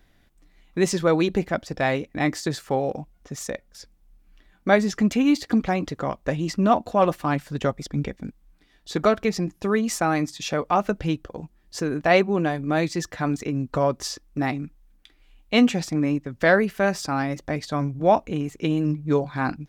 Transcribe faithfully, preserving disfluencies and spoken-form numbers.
This is where we pick up today in Exodus four to six. Moses continues to complain to God that he's not qualified for the job he's been given. So God gives him three signs to show other people so that they will know Moses comes in God's name. Interestingly, the very first sign is based on what is in your hand.